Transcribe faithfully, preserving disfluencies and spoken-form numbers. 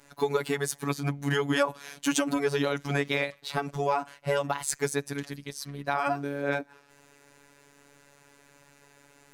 건강 케이비에스 플러스는 무료고요. 추첨 통해서 열 분에게 샴푸와 헤어 마스크 세트를 드리겠습니다. 네.